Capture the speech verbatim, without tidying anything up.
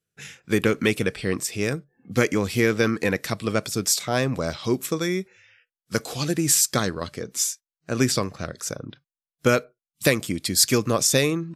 They don't make an appearance here, but you'll hear them in a couple of episodes' time where hopefully the quality skyrockets, at least on Cleric's end. But thank you to Skilled Not Sane,